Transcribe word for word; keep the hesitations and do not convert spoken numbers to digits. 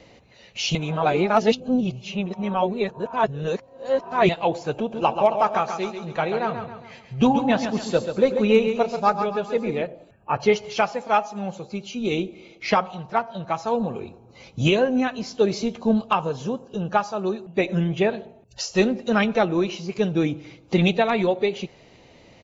Cinema era zestinici, ne-au iertat, aia au stătut la poarta casei în care eram. Duhul mi-a spus să plec cu ei fără să fac vreo deosebire. Acești șase frați m-au însoțit și ei și am intrat în casa omului. El mi-a istorisit cum a văzut în casa lui pe înger, stând înaintea lui și zicându-i, trimite la Iope și